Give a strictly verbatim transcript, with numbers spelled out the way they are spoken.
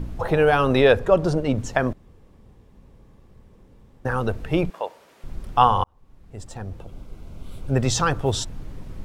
walking around the earth. God doesn't need temple. Now the people are his temple. And the disciples